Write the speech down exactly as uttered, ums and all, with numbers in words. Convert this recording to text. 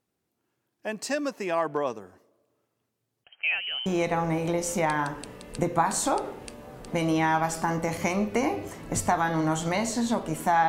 And Timothy, our brother. Y era una iglesia de paso, venía bastante gente, estaban unos meses o quizás